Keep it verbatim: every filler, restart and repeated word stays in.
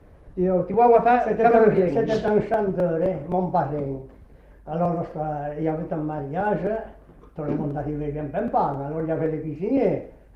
Io, Chihuahua fa c'était un chanteur, mon parrain. Alors, lorsqu'il y avait un mariage, tout le monde arrivait bien pimpant. Alors, il y avait les cuisiniers.